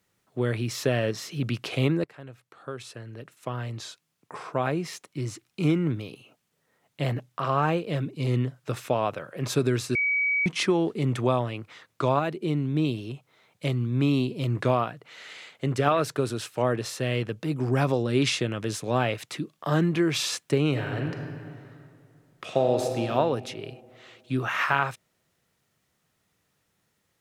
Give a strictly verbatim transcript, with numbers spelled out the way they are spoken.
where he says, he became the kind of person that finds Christ is in me and I am in the Father. And so there's this mutual indwelling, God in me and me in God. And Dallas goes as far to say the big revelation of his life, to understand Paul's theology, you have